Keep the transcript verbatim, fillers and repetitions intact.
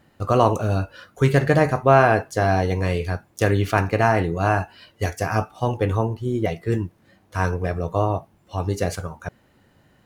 แล้วก็ลองเอ่อคุยกันก็ได้ครับว่าจะยังไงครับจะ refund ก็ได้หรือว่าอยากจะอัปห้องเป็นห้องที่ใหญ่ขึ้นทางโรงแรมเราก็พร้อมที่จะสนองครับ